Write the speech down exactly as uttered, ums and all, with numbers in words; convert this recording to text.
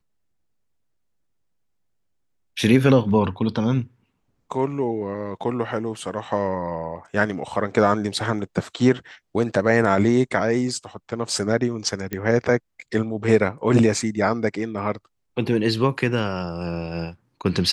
شريف، إيه الأخبار؟ كله تمام؟ كله آه، كله حلو بصراحة. يعني مؤخرا كده عندي مساحة من التفكير، وانت باين عليك عايز تحطنا في سيناريو من سيناريوهاتك المبهرة. قول لي يا سيدي، عندك ايه النهاردة؟ كنت من أسبوع كده، آه، كنت